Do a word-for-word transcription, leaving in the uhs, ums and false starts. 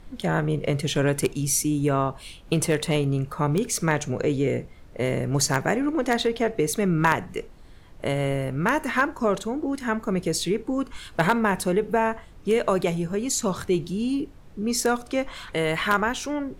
که همین انتشارات ایسی یا انترتینینگ کامیکس مجموعه مصوری رو منتشر کرد به اسم مد. مد هم کارتون بود، هم کامیک استریپ بود و هم مطالب و یه آگهی های ساختگی می ساخت که همشون